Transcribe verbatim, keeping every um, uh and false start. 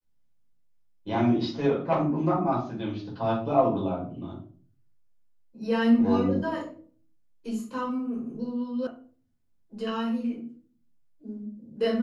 Yani işte tam bundan bahsediyorum, işte farklı algılar bunlar. Yani bu Yani arada İstanbul'a cahil